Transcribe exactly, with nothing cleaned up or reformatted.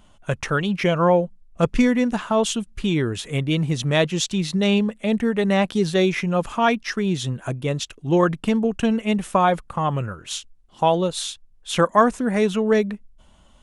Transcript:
Attorney General, appeared in the House of Peers and in His Majesty's name entered an accusation of high treason against Lord Kimbolton and five commoners, Hollis, Sir Arthur Hazelrig,